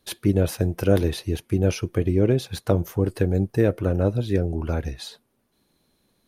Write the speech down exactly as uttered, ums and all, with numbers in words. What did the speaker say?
Espinas centrales y espinas superiores están fuertemente aplanadas y angulares.